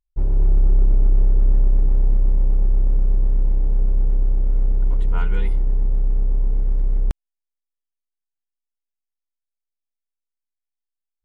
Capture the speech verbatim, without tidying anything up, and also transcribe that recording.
Not too bad, really.